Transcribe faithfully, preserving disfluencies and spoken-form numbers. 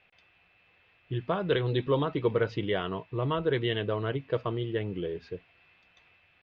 Il padre è un diplomatico brasiliano, la madre viene da una ricca famiglia inglese.